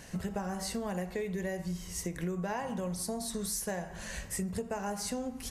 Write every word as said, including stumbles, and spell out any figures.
Une préparation à l'accueil de la vie, c'est global dans le sens où ça, c'est une préparation qui